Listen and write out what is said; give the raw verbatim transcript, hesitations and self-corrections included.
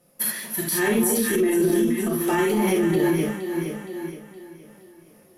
verteilt sich die Melodie auf beide Hände.